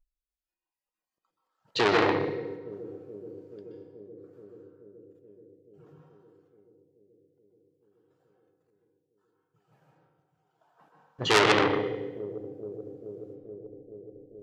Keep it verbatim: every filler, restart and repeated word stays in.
जी। जी।